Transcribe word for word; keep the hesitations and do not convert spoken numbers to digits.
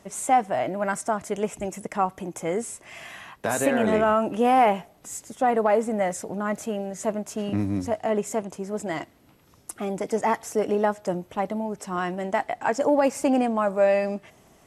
Seven, when I started listening to the Carpenters, that singing early. along, yeah, straight away. It was in the sort of nineteen seventy, mm-hmm. early seventies, wasn't it? And I just absolutely loved them, played them all the time, and that, I was always singing in my room.